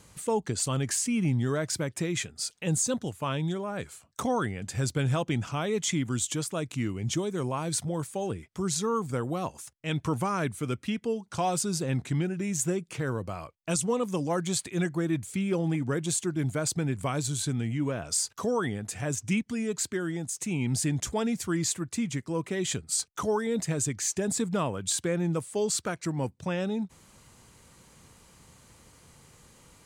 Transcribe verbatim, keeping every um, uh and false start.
Focus on exceeding your expectations and simplifying your life. Corient has been helping high achievers just like you enjoy their lives more fully, preserve their wealth, and provide for the people, causes, and communities they care about. As one of the largest integrated fee-only registered investment advisors in the U S, Corient has deeply experienced teams in twenty-three strategic locations. Corient has extensive knowledge spanning the full spectrum of planning,